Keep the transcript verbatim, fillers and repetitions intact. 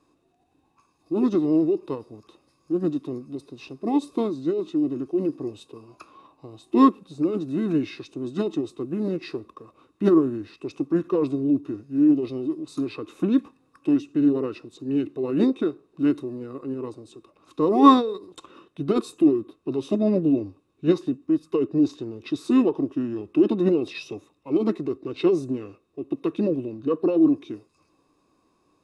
выглядит он вот так вот. Выглядит он достаточно просто, сделать его далеко не просто. Стоит знать две вещи, чтобы сделать его стабильно и четко. Первая вещь, то что при каждом лупе я должен совершать флип, то есть переворачиваться, менять половинки, для этого у меня они разного цвета. Второе, кидать стоит под особым углом. Если представить мысленно часы вокруг ее, то это двенадцать часов, а надо кидать на час дня, вот под таким углом, для правой руки.